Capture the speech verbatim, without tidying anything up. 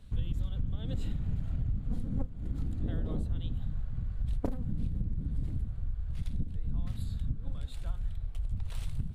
Bees on at the moment. Paradise honey. Beehives almost done.